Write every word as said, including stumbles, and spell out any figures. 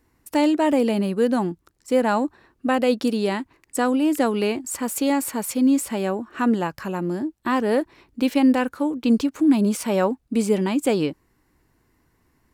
Style बादायलायनायबो दं, जेराव बादायगिरिया जावले जावले सासेया सासेनि सायाव हामला खालामो आरो डिफेन्डारखौ दिन्थिफुंनायनि सायाव बिजिरनाय जायो।